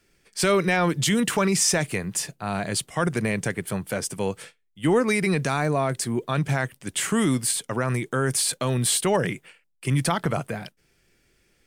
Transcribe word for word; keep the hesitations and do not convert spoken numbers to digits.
So now, June twenty-second, uh, as part of the Nantucket Film Festival, you're leading a dialogue to unpack the truths around the Earth's own story. Can you talk about that?